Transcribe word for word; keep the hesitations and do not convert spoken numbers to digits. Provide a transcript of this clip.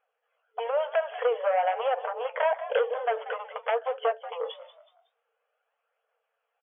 L'ús del frisó a la via pública és un dels principals objectius.